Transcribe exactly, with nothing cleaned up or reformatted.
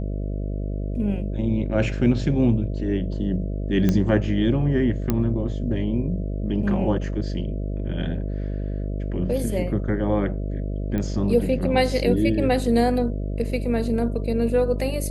Hum. Em- acho que foi no segundo que, que eles invadiram e aí foi um negócio bem, bem Hum. caótico, assim. É, tipo, você Pois fica é. com aquela pensando E o eu que que fico vai imagi eu fico acontecer. imaginando, eu fico imaginando porque no jogo tem esse